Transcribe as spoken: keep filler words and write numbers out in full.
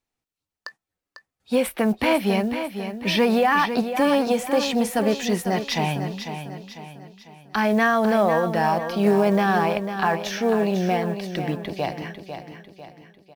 Jestem pewien, że ja i Ty jesteśmy sobie przeznaczeni. I now know that you and I are truly meant to be together.